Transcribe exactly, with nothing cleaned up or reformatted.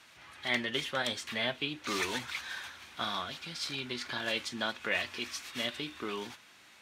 And this one is navy blue. Uh, you can see this color, it's not black, it's navy blue.